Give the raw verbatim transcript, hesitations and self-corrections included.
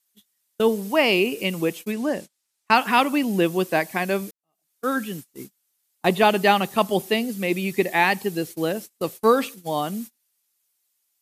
the way in which we live. How, how do we live with that kind of urgency? I jotted down a couple things maybe you could add to this list. The first one